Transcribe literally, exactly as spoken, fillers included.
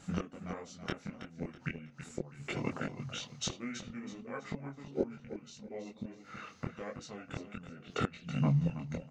that the mouse definitely would be forty kilograms. So there you can do as an actual number, or you can do it symbolically, but that is how you can get attention in a movable